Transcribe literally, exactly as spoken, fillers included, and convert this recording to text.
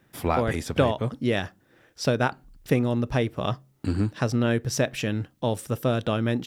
flat piece of dot, paper. Yeah. So that thing on the paper mm-hmm. has no perception of the third dimension